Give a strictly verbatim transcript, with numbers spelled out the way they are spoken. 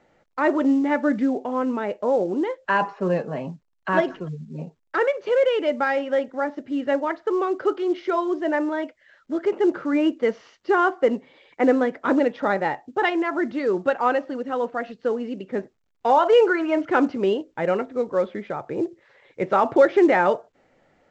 I would never do on my own. Absolutely. Absolutely. Like, I'm intimidated by like recipes. I watch them on cooking shows and I'm like, look at them create this stuff. And, and I'm like, I'm going to try that, but I never do. But honestly, with HelloFresh, it's so easy because all the ingredients come to me. I don't have to go grocery shopping. It's all portioned out.